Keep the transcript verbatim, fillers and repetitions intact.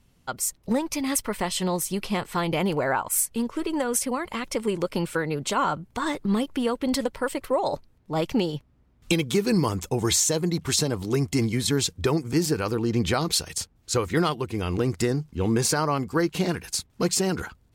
LinkedIn has professionals you can't find anywhere else, including those who aren't actively looking for a new job, but might be open to the perfect role, like me. In a given month, over seventy percent of LinkedIn users don't visit other leading job sites. So if you're not looking on LinkedIn, you'll miss out on great candidates, like Sandra.